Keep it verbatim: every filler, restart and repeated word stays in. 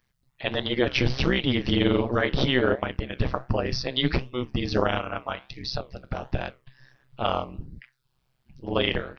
And then you got your three D view right here. It might be in a different place. And you can move these around, and I might do something about that um, later.